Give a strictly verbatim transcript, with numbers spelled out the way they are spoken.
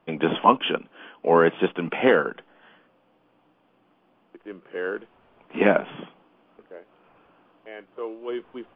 dysfunction, or it's just impaired. It's impaired? Yes. Okay. And so if we